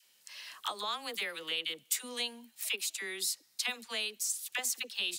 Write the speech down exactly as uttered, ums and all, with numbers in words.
along with their related tooling, fixtures, templates, specifications,